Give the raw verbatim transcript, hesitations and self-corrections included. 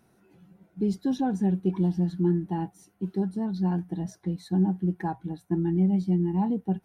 Vistos els articles esmentats i tots els altres que hi són aplicables de manera general i particular.